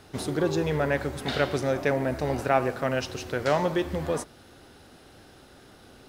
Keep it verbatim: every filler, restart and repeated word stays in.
Sugrađanima nekako smo prepoznali temu mentalnog zdravlja kao nešto što je veoma bitno u Bosni.